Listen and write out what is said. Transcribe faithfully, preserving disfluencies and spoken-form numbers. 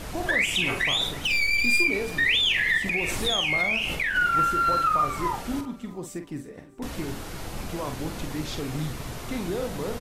Como assim, Fábio? Isso mesmo. Se você amar, você pode fazer tudo o que você quiser. Por quê? Porque o amor te deixa livre. Quem ama,